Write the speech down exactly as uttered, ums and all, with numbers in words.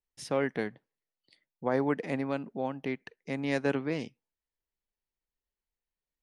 Salted. Why would anyone want it any other way?